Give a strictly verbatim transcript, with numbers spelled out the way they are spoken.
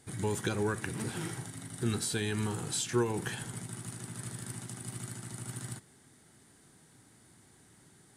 Both got to work at the, in the same uh, stroke.